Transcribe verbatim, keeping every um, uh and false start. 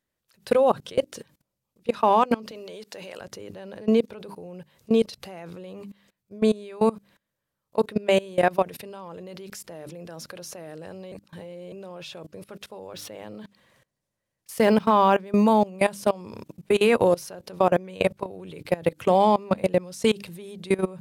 tråkigt. Vi har någonting nytt hela tiden. En ny produktion, nytt tävling. Mio och Meja var det finalen i rikstävling Danskarusellen i, i Norrköping för två år sedan. Sen har vi många som ber oss att vara med på olika reklam eller musikvideo